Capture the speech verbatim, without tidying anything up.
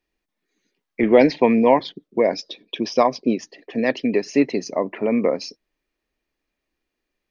It runs from northwest to southeast, connecting the cities of Columbus